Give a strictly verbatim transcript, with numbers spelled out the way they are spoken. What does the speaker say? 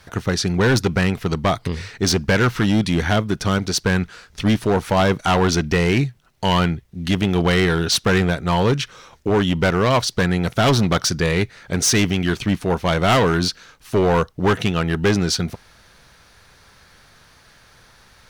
sacrificing, where's the bang for the buck? Mm. Is it better for you? Do you have the time to spend three, four, five hours a day on giving away or spreading that knowledge? Or are you better off spending a thousand bucks a day and saving your three, four, five hours for working on your business and